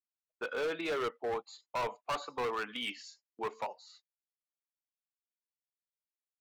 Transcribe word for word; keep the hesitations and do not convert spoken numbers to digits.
The earlier reports of possible release were false.